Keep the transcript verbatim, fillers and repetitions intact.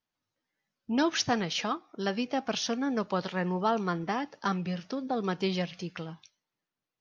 No obstant això, la dita persona no pot renovar el mandat en virtut del mateix article.